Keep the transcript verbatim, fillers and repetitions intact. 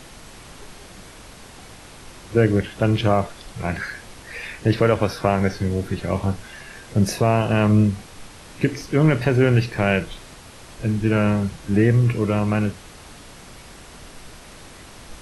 Sehr gut, dann scharf. Nein. Ich wollte auch was fragen, deswegen rufe ich auch an. Und zwar, ähm, gibt es irgendeine Persönlichkeit, entweder lebend oder meine